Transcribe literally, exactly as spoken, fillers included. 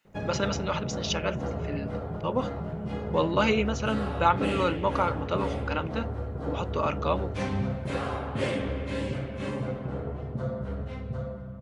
مثلًا مثلًا واحد مثلًا شغال في المطابخ، والله مثلًا باعمل له الموقع المطابخ والكلام ده، وباحط له أرقام